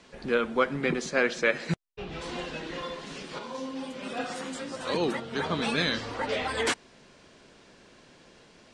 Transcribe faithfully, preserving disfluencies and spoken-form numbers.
Ya, buat menarik. Oh, you're coming there.